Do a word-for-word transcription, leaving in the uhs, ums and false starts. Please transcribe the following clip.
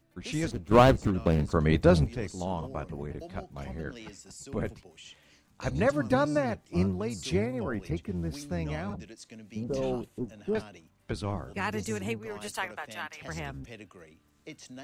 She has a drive-through lane for me. It doesn't take long, by the way, to cut my hair. But I've never done that in late January, taking this thing out. So it's just bizarre. Got to do it. Hey, we were just talking about John Abraham.